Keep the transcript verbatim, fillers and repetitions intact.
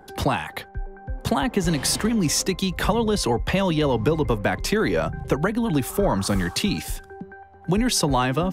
Plaque. Plaque is an extremely sticky, colorless, or pale yellow buildup of bacteria that regularly forms on your teeth. When your saliva,